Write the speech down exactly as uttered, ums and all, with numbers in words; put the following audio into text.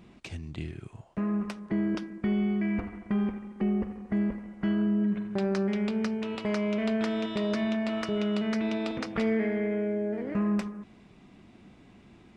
can do.